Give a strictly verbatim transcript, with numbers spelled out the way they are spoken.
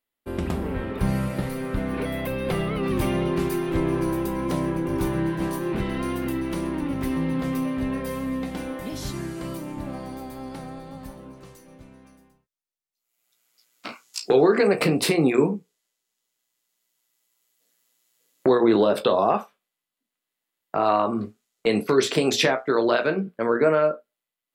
Well, we're going to continue where we left off um, in First Kings chapter eleven, and we're going to